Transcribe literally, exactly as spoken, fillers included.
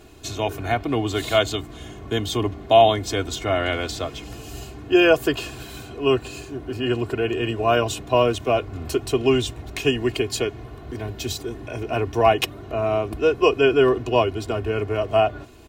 This has often happened, or was it a case of them sort of bowling South Australia out as such? Yeah, I think, look, if you can look at it any way, I suppose, but mm. to, to lose key wickets at, you know, just at, at a break, um, look, they're, they're at blow, there's no doubt about that.